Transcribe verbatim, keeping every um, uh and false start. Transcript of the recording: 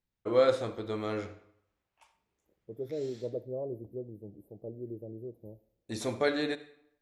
Ouais, c'est un peu dommage. De toute façon, dans Black Mirror, les épisodes, ils, ont- ils sont pas liés les uns les autres, non? Ils sont pas liés.